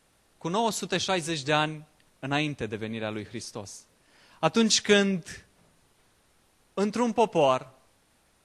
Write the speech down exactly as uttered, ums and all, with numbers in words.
cu nouă sute șaizeci de ani înainte de venirea lui Hristos. Atunci când într-un popor